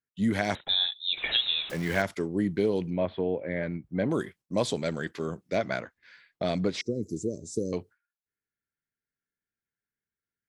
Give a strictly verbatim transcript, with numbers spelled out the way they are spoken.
you have to, and you have to rebuild muscle and memory, muscle memory for that matter, um, but strength as well. So